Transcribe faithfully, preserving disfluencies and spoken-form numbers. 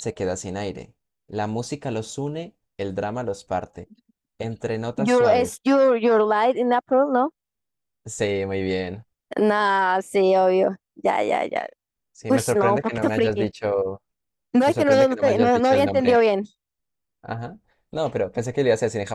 se queda sin aire. La música los une, el drama los parte. Entre notas Your, suaves. Es your, your light in April, ¿no? Sí, muy bien. No, sí, obvio. Ya, ya, ya. Sí, me Uy, no, sorprende un que no poquito me hayas friki. dicho, No, me es que no, sorprende no, que no me hayas no, no dicho había el entendido nombre. bien. Ajá. No, pero pensé que le ibas a decir en